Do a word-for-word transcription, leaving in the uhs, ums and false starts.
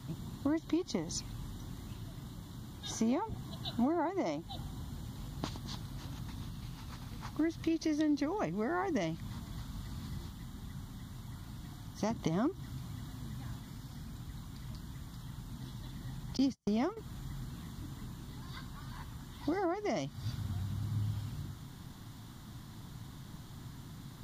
Where's Peaches? See them? Where are they? Where's Peaches and Joy? Where are they? Is that them? Do you see them? Where are they?